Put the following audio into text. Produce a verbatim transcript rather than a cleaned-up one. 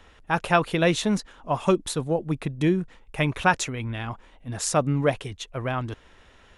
Our calculations, our hopes of what we could do, came clattering now in a sudden wreckage around us.